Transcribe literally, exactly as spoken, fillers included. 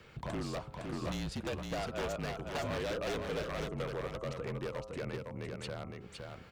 Kyllä, kyllä. Niin sitä, niin, ää, jos ne ajattelee kaksikymmentä vuoden takasta India-rockia, niin, niin sehän, niin sehän